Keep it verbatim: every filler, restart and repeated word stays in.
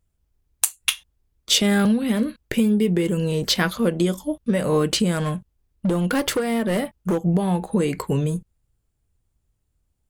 Ceng angwen piny bibedo ngec cake odiko me o otyeno dong ka twere ruk bongo koyo i komi.